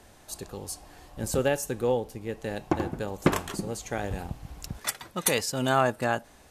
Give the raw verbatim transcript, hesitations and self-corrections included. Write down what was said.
obstacles. And so that's the goal, to get that, that belt on. So let's try it out. Okay, so now I've got